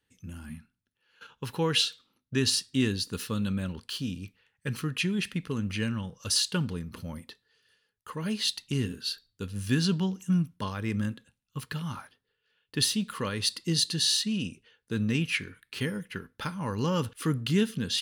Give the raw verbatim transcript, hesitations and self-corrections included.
nine. Of course, this is the fundamental key, and for Jewish people in general, a stumbling point. Christ is the visible embodiment of God. To see Christ is to see the nature, character, power, love, forgiveness,